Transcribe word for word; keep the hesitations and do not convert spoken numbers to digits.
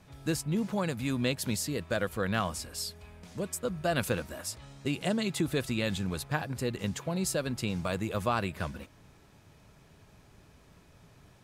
This new point of view makes me see it better for analysis. What's the benefit of this? The M A two fifty engine was patented in twenty seventeen by the Avati company.